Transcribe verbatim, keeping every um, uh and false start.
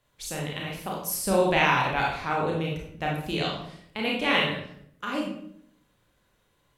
person, and I felt so bad about how it would make them feel. And again, I